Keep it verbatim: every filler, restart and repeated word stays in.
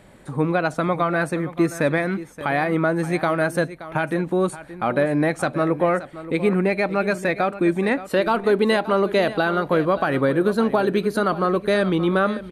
Home guard আছামৰ কাৰণে আছে ফিফটি ছেভেন, ফায়াৰ ইমাৰ্জেঞ্চি কাৰণে আছে থাৰ্টিন পোষ্ট। আৰু নেক্সট আপোনালোকৰ এইখিনি ধুনীয়াকৈ আপোনালোকে চেক আউট কৰি পিনে চেক আউট কৰি পিনে আপোনালোকে এপ্লাই কৰিব পাৰিব। এডুকেশ্যন কোৱালিফিকেশ্যন আপোনালোকে মিনিমাম